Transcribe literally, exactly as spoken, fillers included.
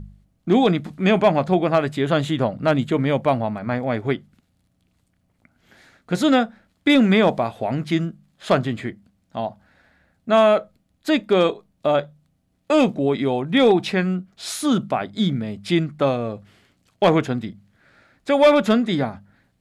如果你没有办法透过它的结算系统，那你就没有办法买卖外汇。可是呢，并没有把黄金算进去。哦，那这个呃，俄国有六千四百亿美金的外汇存底，这外汇存底啊，